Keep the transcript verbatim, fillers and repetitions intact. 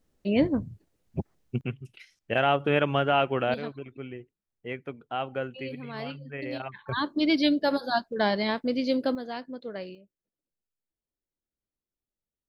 है ना। यार आप तो मेरा मजाक उड़ा ये रहे हो हम बिल्कुल ही। एक तो आप गलती ये भी नहीं हमारी मान गलती रहे नहीं आप। है, आप मेरी जिम का मजाक उड़ा रहे हैं, आप मेरी जिम का मजाक मत उड़ाइए।